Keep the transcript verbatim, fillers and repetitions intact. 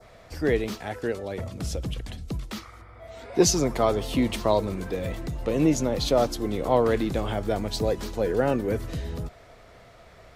creating accurate light on the subject. This doesn't cause a huge problem in the day, but in these night shots when you already don't have that much light to play around with,